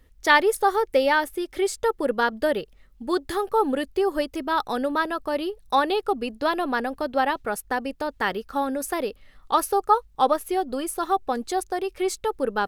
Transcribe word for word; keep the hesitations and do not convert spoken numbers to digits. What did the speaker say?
ଚାରିଶହ ତେୟାଅଶୀ ଖ୍ରୀଷ୍ଟପୂର୍ବାବ୍ଦରେ ବୁଦ୍ଧଙ୍କ ମୃତ୍ୟୁ ହୋଇଥିବା ଅନୁମାନ କରି ଅନେକ ବିଦ୍ୱାନମାନଙ୍କ ଦ୍ୱାରା ପ୍ରସ୍ତାବିତ ତାରିଖ ଅନୁସାରେ ଅଶୋକ ଅବଶ୍ୟ ଦୁଇଶହ ପଞ୍ଚସ୍ତରି ଖ୍ରୀଷ୍ଟପୂର୍ବାବ୍ଦରେ